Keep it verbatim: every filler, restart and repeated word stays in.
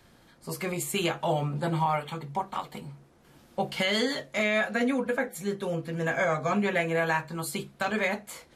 Så ska vi se om den har tagit bort allting. Okej, okay, eh, den gjorde faktiskt lite ont i mina ögon ju längre jag lät den att sitta, du vet.